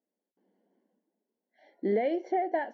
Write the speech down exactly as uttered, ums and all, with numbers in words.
Later that